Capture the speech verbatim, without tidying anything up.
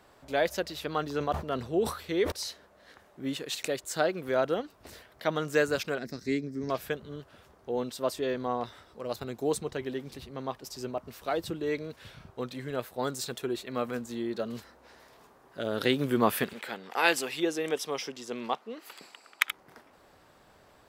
Gleichzeitig, wenn man diese Matten dann hochhebt, wie ich euch gleich zeigen werde, kann man sehr, sehr schnell einfach Regenwürmer finden. Und was wir immer, oder was meine Großmutter gelegentlich immer macht, ist diese Matten freizulegen. Und die Hühner freuen sich natürlich immer, wenn sie dann äh, Regenwürmer finden können. Also hier sehen wir zum Beispiel diese Matten.